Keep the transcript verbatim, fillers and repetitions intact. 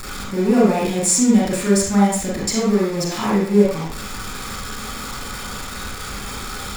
The wheelwright had seen at the first glance that the tilbury was a hired vehicle.